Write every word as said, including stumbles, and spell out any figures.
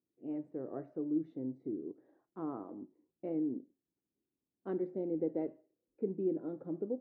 answer or solution to. Um, and understanding that that can be an uncomfortable